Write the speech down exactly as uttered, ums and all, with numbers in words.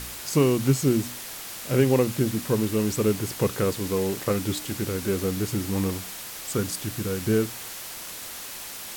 So this is, I think one of the things we promised when we started this podcast was that we're trying to do stupid ideas, and this is one of said stupid ideas.